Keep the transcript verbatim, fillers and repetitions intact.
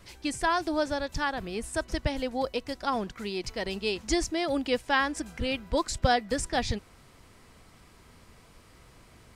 कि साल दो हज़ार अठारह में सबसे पहले वो एक अकाउंट क्रिएट करेंगे जिसमें उनके फैंस ग्रेट बुक्स पर डिस्कशन